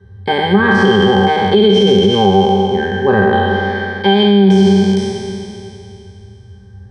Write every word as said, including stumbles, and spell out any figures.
uh, Martin or editing or you know, whatever. And